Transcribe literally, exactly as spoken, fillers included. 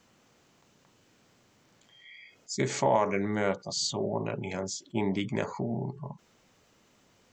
Se fadern möta sonen i hans indignation och